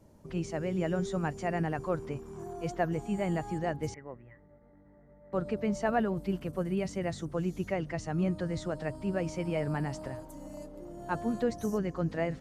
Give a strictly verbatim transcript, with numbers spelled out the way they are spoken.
que Isabel y Alonso marcharan a la corte, establecida en la ciudad de Segovia. Porque pensaba lo útil que podría ser a su política el casamiento de su atractiva y seria hermanastra. A punto estuvo de contraer